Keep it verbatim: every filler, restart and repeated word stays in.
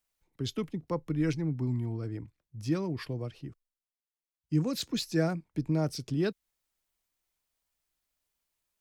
Преступник по-прежнему был неуловим. Дело ушло в архив. И вот спустя пятнадцать лет